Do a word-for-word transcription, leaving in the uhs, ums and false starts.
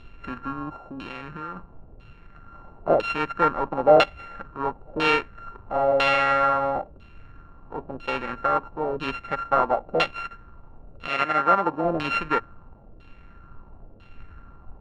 to do who in here. Alright, so let's go and open it up real quick. Uh, open folder and file explorer, here's text file.text. And I'm going to run it again and we should get